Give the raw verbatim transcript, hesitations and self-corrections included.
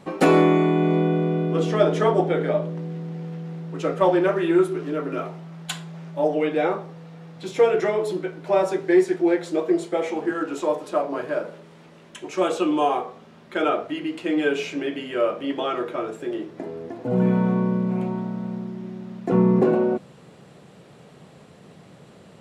Let's try the treble pickup, which I probably never use, but you never know. All the way down. Just trying to drum up some classic basic licks, nothing special here, just off the top of my head. We'll try some uh, kind of B B King-ish, maybe uh, B minor kind of thingy.